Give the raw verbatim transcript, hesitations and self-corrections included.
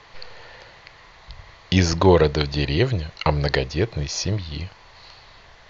Из города в деревню о многодетной семьи.